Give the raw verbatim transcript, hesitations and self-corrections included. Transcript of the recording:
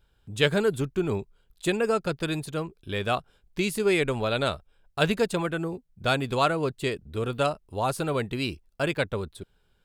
జఘన జుట్టును చిన్నగా కత్తిరించడం లేదా తీసివేయడం వలన అధిక చెమటను, దాని ద్వారా వచ్చే దురద, వాసన వంటివి అరికట్టవచ్చు.